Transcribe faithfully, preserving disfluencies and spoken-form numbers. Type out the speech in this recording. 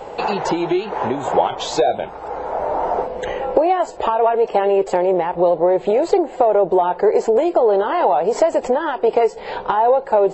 E T V Newswatch seven. We asked Pottawatomie County Attorney Matt Wilbur if using photo blocker is legal in Iowa. He says it's not because Iowa Code